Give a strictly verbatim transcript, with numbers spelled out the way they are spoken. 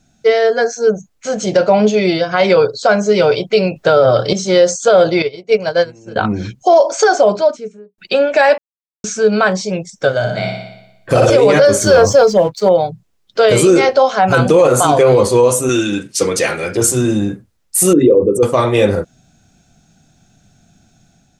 些认识自己的工具，还有算是有一定的一些策略、一定的认识啊。嗯、或射手座其实应该不是慢性子的人哎、欸，而且我认识的射手座，对，应该都还蛮很多人是跟我说是怎么讲呢？就是自由的这方面很。